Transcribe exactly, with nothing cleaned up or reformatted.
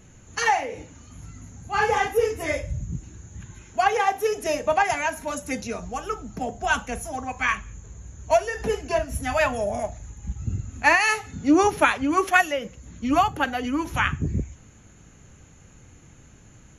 Hey! Why you did it? Why you did it? Baba Yara Sports Stadium. One look Bobo and Kesson Papa. Olympic Games now where war. Eh? Europa, Europa League. Europa na Europa.